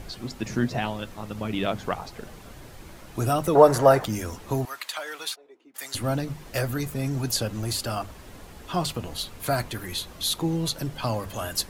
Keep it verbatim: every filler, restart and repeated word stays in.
This was the true talent on the Mighty Ducks roster. Without the ones like you, who work tirelessly to keep things running, everything would suddenly stop. Hospitals, factories, schools, and power plants,